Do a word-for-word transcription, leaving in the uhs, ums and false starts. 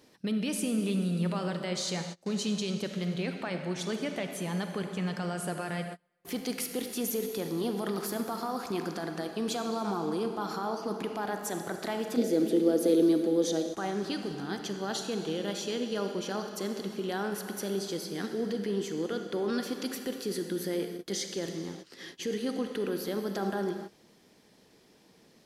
Мінбес енленіне балырдашы. Күншінжен тепленрек пайбушлығы Татьяна Пыркина каласа барад. Фитоэкспертизертерне варлықсен пахалық негодарда. Имжамламалы пахалықлы препаратсен протравительзем зуйлазелеме болжать. Паян егуна Чуваш енре рашер ялгужалық центр филиалын специалистчесем улды бенжуры тонна фитоэкспертизы дузай тешкерне. Шурги культуры зем выдамраны.